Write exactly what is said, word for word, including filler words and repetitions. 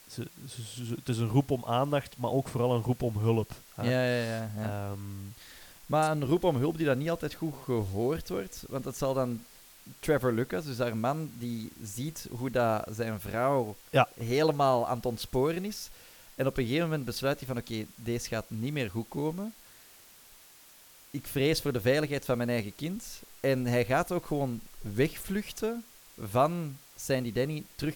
ze, ze, ze, het is een roep om aandacht, maar ook vooral een roep om hulp. Hè? Ja, ja, ja. ja. Um, maar een roep om hulp die dan niet altijd goed gehoord wordt, want dat zal dan Trevor Lucas, dus haar man, die ziet hoe dat zijn vrouw ja. helemaal aan het ontsporen is. En op een gegeven moment besluit hij van oké, okay, deze gaat niet meer goed komen. Ik vrees voor de veiligheid van mijn eigen kind. En hij gaat ook gewoon wegvluchten van Sandy Denny terug